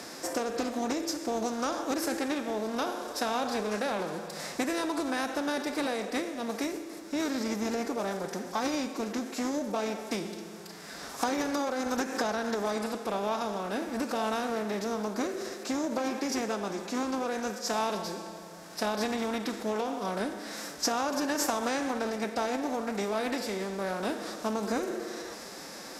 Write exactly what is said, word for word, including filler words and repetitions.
സ്ഥലത്തിൽ കൂടി പോകുന്ന ഒരു സെക്കൻഡിൽ പോകുന്ന ചാർജുകളുടെ അളവ്. ഇത് നമുക്ക് മാത്തമാറ്റിക്കലായിട്ട് നമുക്ക് ഈ ഒരു രീതിയിലേക്ക് പറയാൻ പറ്റും. I equal to Q by T. I എന്ന് പറയുന്നത് കറണ്ട്, വൈദ്യുത പ്രവാഹമാണ്. ഇത് കാണാൻ വേണ്ടിയിട്ട് നമുക്ക് ക്യൂ ബൈ ടി ചെയ്താൽ മതി. ക്യൂ എന്ന് പറയുന്നത് ചാർജ്, ചാർജിന്റെ യൂണിറ്റ് കുളം ആണ്. ചാർജിനെ സമയം കൊണ്ട് അല്ലെങ്കിൽ ടൈം കൊണ്ട് ഡിവൈഡ് ചെയ്യുമ്പോഴാണ് നമുക്ക്